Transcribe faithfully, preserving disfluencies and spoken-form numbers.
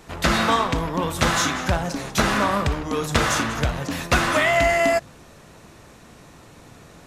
Tomorrow's when she cries, tomorrow's when she cries.